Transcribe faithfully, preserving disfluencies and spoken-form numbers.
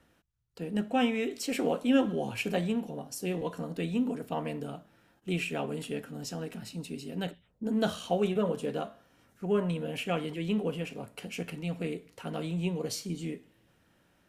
对，那关于其实我因为我是在英国嘛，所以我可能对英国这方面的历史啊、文学可能相对感兴趣一些。那那那毫无疑问，我觉得如果你们是要研究英国学史的话，肯是肯定会谈到英英国的戏剧，